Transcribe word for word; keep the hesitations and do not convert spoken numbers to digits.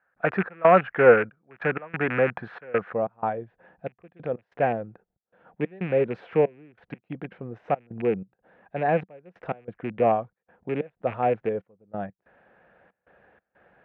I took a large gourd, which had long been meant to serve for a hive, and put it on a stand. We then made a straw roof to keep it from the sun and wind, and as by this time it grew dark, we left the hive there for the night.